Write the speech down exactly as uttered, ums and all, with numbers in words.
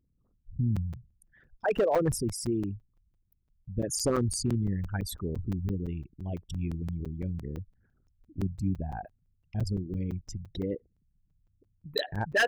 Hmm. I could honestly see that some senior in high school who really liked you when you were younger would do that as a way to get that, at, that